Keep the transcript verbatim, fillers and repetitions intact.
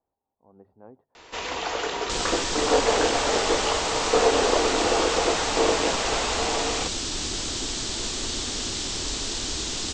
on this note.